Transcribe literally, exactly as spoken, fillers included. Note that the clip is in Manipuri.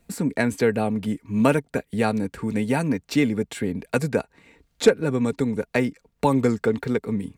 ꯑꯃꯁꯨꯡ ꯑꯦꯝꯁꯇꯔꯗꯥꯝꯒꯤ ꯃꯔꯛꯇ ꯌꯥꯝꯅ ꯊꯨꯅ ꯌꯥꯡꯅ ꯆꯦꯜꯂꯤꯕ ꯇ꯭ꯔꯦꯟ ꯑꯗꯨꯗ ꯆꯠꯂꯕ ꯃꯇꯨꯡꯗ ꯑꯩ ꯄꯥꯡꯒꯜ ꯀꯟꯈꯠꯂꯛꯑꯝꯃꯤ ꯫